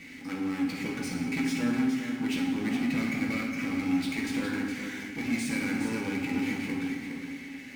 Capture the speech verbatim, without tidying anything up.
I wanted to focus on Kickstarter, which I'm going to be talking about, how to use Kickstarter, but he said I really like it if you focus